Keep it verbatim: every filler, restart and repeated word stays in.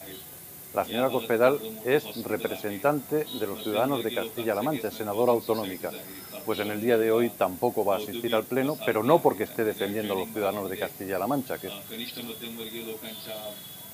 La señora Cospedal es representante de los ciudadanos de Castilla-La Mancha, es senadora autonómica. Pues en el día de hoy tampoco va a asistir al Pleno, pero no porque esté defendiendo a los ciudadanos de Castilla-La Mancha, que es